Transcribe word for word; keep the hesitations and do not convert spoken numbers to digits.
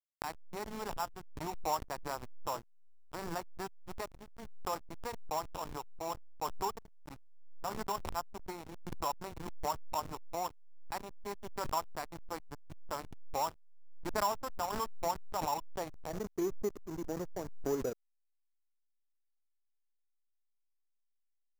and here you will have this new font that you have installed. Well, like this, you can easily install different fonts on your phone for totally free. Now you don't have to pay anything to apply new fonts on your phone, and in case if you are not satisfied with this seventy font, you can also download fonts from outside and then paste it in the bonus fonts folder.